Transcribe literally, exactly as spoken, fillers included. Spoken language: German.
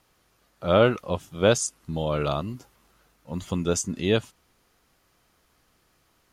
Earl of Westmorland und von dessen Ehefrau